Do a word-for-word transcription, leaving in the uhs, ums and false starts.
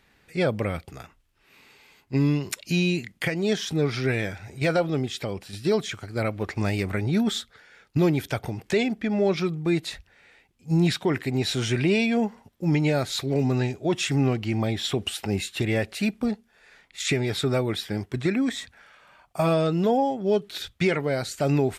и обратно. И, конечно же, я давно мечтал это сделать, еще когда работал на Евроньюз, но не в таком темпе, может быть. Нисколько не сожалею. У меня сломаны очень многие мои собственные стереотипы, с чем я с удовольствием поделюсь. Но вот первая остановка